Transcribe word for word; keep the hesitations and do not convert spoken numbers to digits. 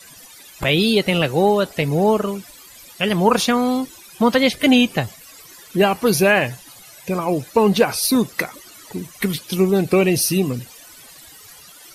Baía, tem lagoa, tem morro. Olha, morros são montanhas pequenitas. Já, pois é. Tem lá o Pão de Açúcar, com o Cristo Redentor em cima.